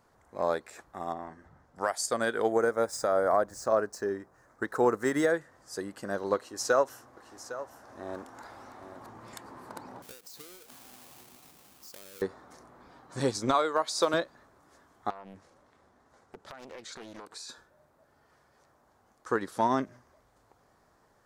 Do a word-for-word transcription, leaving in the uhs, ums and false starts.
like um, rust on it or whatever, so I decided to record a video so you can have a look yourself, look yourself and, and that's it. So there's no rust on it. Um, the paint actually looks pretty fine.